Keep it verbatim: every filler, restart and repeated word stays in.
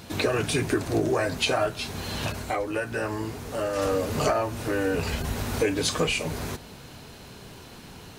security people who are in charge, I will let them uh, have uh, a discussion.